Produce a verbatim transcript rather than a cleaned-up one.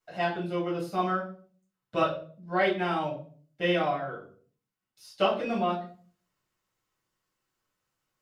that happens over the summer, but right now they are stuck in the muck.